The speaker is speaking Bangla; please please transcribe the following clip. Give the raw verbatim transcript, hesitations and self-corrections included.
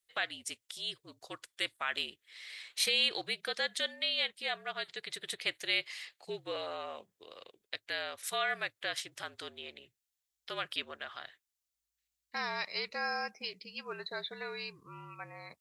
পারি যে কি ঘটতে পারে। সেই অভিজ্ঞতার জন্যেই আর কি আমরা হয়তো কিছু কিছু ক্ষেত্রে খুব আহ, একটা ফার্ম একটা সিদ্ধান্ত নিয়ে নিই। তোমার কি মনে হয়? হ্যাঁ, এটা ঠি- ঠিকই বলেছো। আসলে ওই উম, মানে